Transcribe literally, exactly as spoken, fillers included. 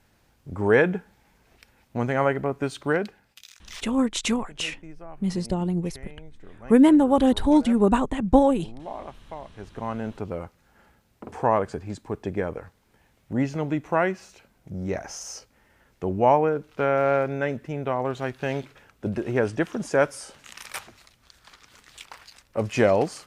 grid. One thing I like about this grid... George, George, Missus Darling whispered. Remember what I told you about that boy? A lot of thought has gone into the products that he's put together. Reasonably priced? Yes. The wallet, uh, nineteen dollars, I think. The, he has different sets of gels.